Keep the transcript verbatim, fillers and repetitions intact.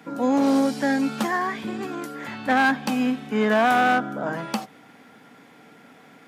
Umutan kahit nahihirapan.